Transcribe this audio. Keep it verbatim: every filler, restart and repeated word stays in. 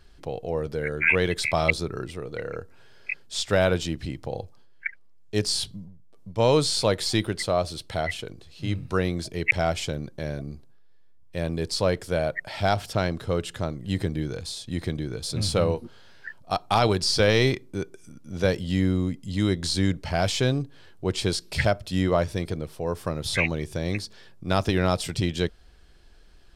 or they're great expositors or they're strategy people. It's Bo's like secret sauce is passion. He mm. brings a passion, and and it's like that halftime coach con you can do this, you can do this. And mm-hmm. so I, I would say th that you you exude passion, which has kept you, I think, in the forefront of so many things. Not that you're not strategic.